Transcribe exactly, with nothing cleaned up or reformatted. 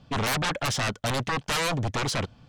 Robert आसात आनी त्यो तळयेंत भितर सरतात.